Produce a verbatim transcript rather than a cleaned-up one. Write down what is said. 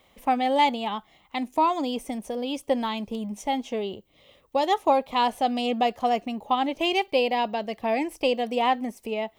for millennia and formally since at least the nineteenth century. Weather forecasts are made by collecting quantitative data about the current state of the atmosphere